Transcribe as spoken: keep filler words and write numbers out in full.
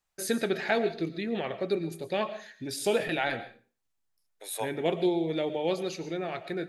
بس انت بتحاول ترضيهم على قدر المستطاع للصالح العام. بالظبط. لان برضو لو بوظنا شغلنا وعكنا